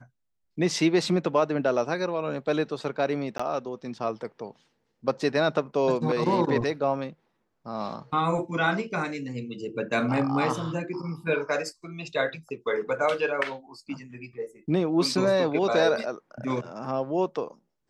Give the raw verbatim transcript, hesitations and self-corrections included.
नहीं, सीबीएसई में तो बाद में डाला था घर वालों ने, पहले तो सरकारी में ही था दो तीन साल तक। तो बच्चे थे ना तब, तो अच्छा, यहीं पे थे ओ। गांव में। हाँ। हाँ, वो पुरानी कहानी नहीं मुझे पता। मैं मैं आ, समझा कि तुम सरकारी स्कूल में स्टार्टिंग से पढ़े। बताओ जरा वो उसकी जिंदगी कैसी थी नहीं उन उसमें दोस्तों के वो तो यार बारे में अल- जो। हाँ वो तो